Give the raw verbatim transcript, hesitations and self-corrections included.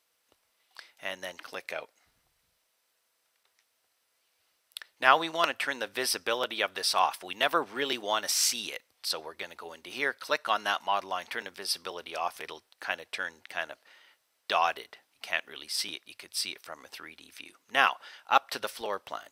and then click out. Now we want to turn the visibility of this off. We never really want to see it. So we're going to go into here, click on that model line, turn the visibility off. It'll kind of turn kind of dotted. You can't really see it. You could see it from a three D view. Now, up to the floor plan.